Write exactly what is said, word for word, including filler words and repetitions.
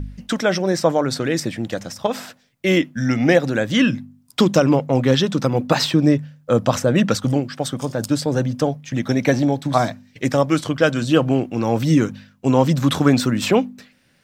toute la journée sans voir le soleil, c'est une catastrophe. Et le maire de la ville, totalement engagé, totalement passionné euh, par sa ville, parce que bon, je pense que quand t'as deux cents habitants, tu les connais quasiment tous, ouais. et t'as un peu ce truc-là de se dire, bon, on a envie, euh, on a envie de vous trouver une solution.